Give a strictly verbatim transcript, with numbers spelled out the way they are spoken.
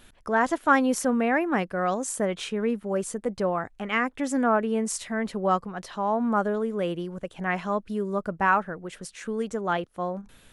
"Glad to find you so merry, my girls," said a cheery voice at the door, and actors and audience turned to welcome a tall, motherly lady with a "Can I help you?" look about her, which was truly delightful.